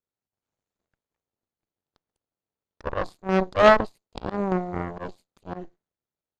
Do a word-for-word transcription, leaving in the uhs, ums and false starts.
Краснодарские новости.